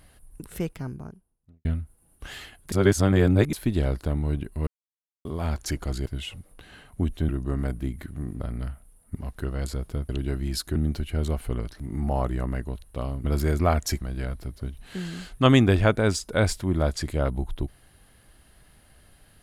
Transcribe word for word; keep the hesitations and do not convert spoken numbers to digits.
fékámban. Igen. Ez a részben én egész figyeltem, hogy, hogy látszik azért, és úgy tűnőből meddig benne a kövezetet, ugye a vízkör, mint hogyha ez a fölött marja meg ott, a, mert azért ez látszik megy el. Tehát, hogy... mm. Na mindegy, hát ezt, ezt úgy látszik elbuktuk.